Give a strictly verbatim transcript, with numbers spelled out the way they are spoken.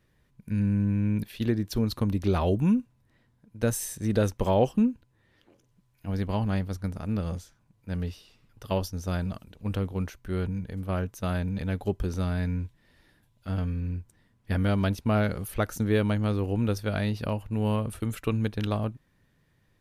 mh, viele, die zu uns kommen, die glauben, dass sie das brauchen, aber sie brauchen eigentlich was ganz anderes, nämlich draußen sein, Untergrund spüren, im Wald sein, in der Gruppe sein. Ähm, wir haben ja manchmal, flachsen wir manchmal so rum, dass wir eigentlich auch nur fünf Stunden mit den Leuten